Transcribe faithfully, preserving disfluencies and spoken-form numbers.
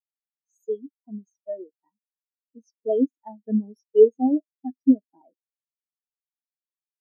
C. Hemispherica is placed as the most basal plateophyte.